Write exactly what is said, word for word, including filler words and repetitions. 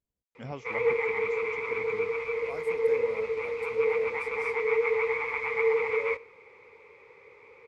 It has rocket fingers, which are pretty cool. I thought they were like twin viruses.